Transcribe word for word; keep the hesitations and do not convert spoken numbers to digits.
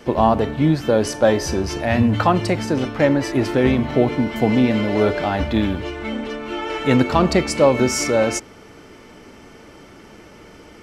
are that use those spaces, and context as a premise is very important for me in the work I do. In the context of this uh,